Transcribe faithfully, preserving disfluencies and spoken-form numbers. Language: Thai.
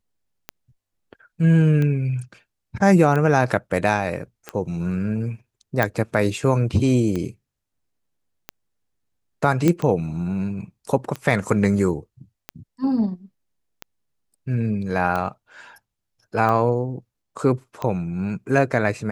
อืมถ้าย้อนเวลากลับไปได้ผมอยากจะไปช่วงที่ตอนที่ผมคบกับแฟนคนหนึ่งอยู่ อืมอืมแล้วแล้วคือผมเลิกกันแล้วใช่ไหม